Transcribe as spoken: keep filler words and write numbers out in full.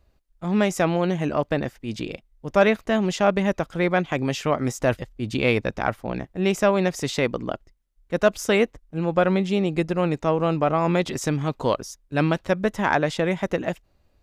هم يسمونه ال Open إف بي جي إيه، وطريقته مشابهة تقريبا حق مشروع مستر إف بي جي إيه إذا تعرفونه، اللي يسوي نفس الشيء بالضبط. كتبسيط، المبرمجين يقدرون يطورون برامج اسمها كورز، لما تثبتها على شريحة ال